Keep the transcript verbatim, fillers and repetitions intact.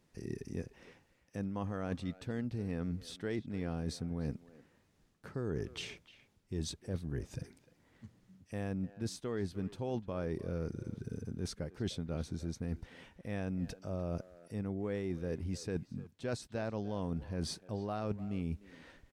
And Maharaji turned to him straight in the eyes and went, "Courage is everything." And this story has been told by uh, this guy, Krishnadas is his name, and uh, in a way that he said, just that alone has allowed me